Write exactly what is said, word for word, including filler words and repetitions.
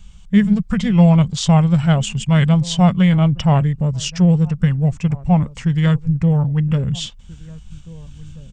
Even the pretty lawn at the side of the house was made unsightly and untidy by the straw that had been wafted upon it through the open door and windows.